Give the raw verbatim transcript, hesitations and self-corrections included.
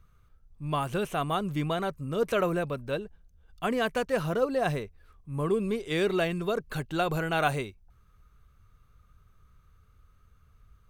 माझं सामान विमानात न चढवल्याबद्दल आणि आता ते हरवले आहे म्हणून मी एअरलाईनवर खटला भरणार आहे.